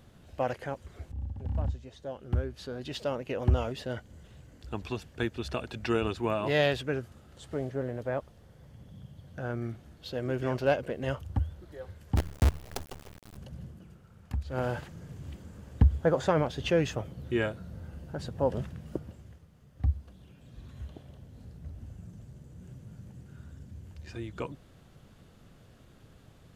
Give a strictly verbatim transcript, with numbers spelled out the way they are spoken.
buttercup. And the buds are just starting to move, so they're just starting to get on those. So. And plus people have started to drill as well. Yeah, there's a bit of spring drilling about. Um, so moving on to that a bit now. So they've got so much to choose from. Yeah. That's the problem. So you've got